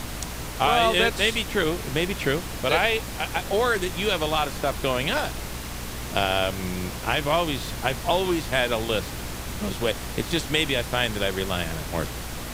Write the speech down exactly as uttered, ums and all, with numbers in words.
Well, uh, it may be true. It may be true. But I, I, or that you have a lot of stuff going on. Um, I've always, I've always had a list. It's just maybe I find that I rely on it more.